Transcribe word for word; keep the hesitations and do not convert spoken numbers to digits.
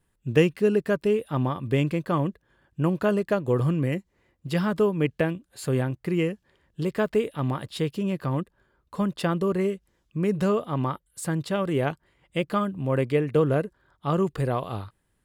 ᱫᱟᱹᱭᱠᱟᱹ ᱞᱮᱠᱟᱛᱮ, ᱟᱢᱟᱜ ᱵᱮᱝᱠ ᱮᱠᱟᱣᱩᱱᱴ ᱱᱚᱝᱠᱟ ᱞᱮᱠᱟ ᱜᱚᱲᱦᱚᱱ ᱢᱮ ᱡᱟᱦᱟᱸ ᱫᱚ ᱢᱤᱫᱴᱟᱝ ᱥᱚᱭᱝᱠᱨᱤᱭᱚ ᱞᱮᱠᱟᱛᱮ ᱟᱢᱟᱜ ᱪᱮᱠᱤᱝ ᱮᱠᱟᱣᱩᱱᱴ ᱠᱷᱚᱱ ᱪᱟᱸᱫᱚ ᱨᱮ ᱢᱤᱫᱷᱟᱣ ᱟᱢᱟᱜ ᱥᱟᱧᱪᱟᱣ ᱨᱮᱭᱟᱜ ᱮᱠᱟᱣᱩᱱᱴ ᱢᱚᱲᱮᱜᱮᱞ ᱰᱚᱞᱟᱨ ᱟᱹᱨᱩ ᱯᱷᱮᱨᱟᱣᱼᱟ ᱾